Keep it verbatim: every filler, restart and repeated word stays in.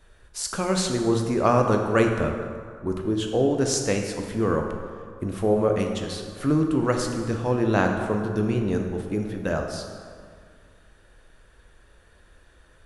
Scarcely was the other greater, with which all the states of Europe in former ages flew to rescue the Holy Land from the dominion of infidels.